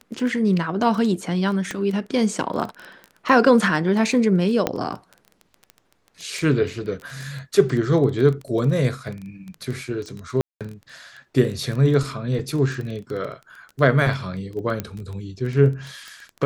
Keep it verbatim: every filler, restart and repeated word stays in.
就是你拿不到和以前一样的收益，它变小了。还有更惨，就是它甚至没有了。是的，是的，就比如说，我觉得国内很就是怎么说，很典型的一个行业就是那个外卖行业，我不知道你同不同意，就是